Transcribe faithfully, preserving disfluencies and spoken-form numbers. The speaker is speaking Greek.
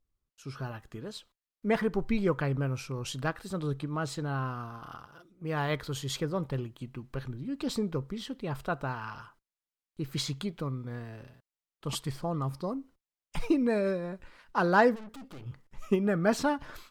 στους χαρακτήρες. Μέχρι που πήγε ο καημένος ο συντάκτης να το δοκιμάσει ένα, μια έκδοση σχεδόν τελική του παιχνιδιού και συνειδητοποίησε ότι αυτά τα, η φυσική των, των στιθών αυτών είναι alive and kicking. Είναι μέσα